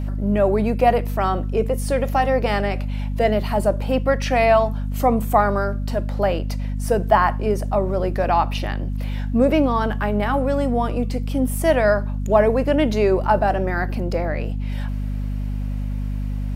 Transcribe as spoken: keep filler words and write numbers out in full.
know where you get it from. If it's certified organic, then it has a paper trail from farmer to plate. So that is a really good option. Moving on, I now really want you to consider, what are we going to do about American dairy?